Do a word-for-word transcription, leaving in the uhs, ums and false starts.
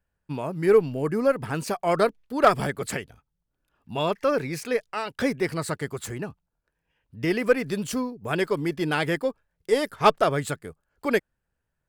म मेरो मोड्युलर भान्सा अर्डर पुरा भएको छैन। म त रिसले आँखै देख्न सकेको छुइनँ। डेलिभरी दिन्छु भनेको मिति नाघेको एक हप्ता भइसक्यो। कुनै